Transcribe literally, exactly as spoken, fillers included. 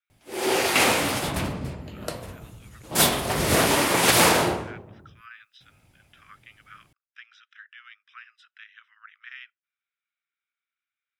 with clients and, and talking about things that they're doing, plans that they have already made.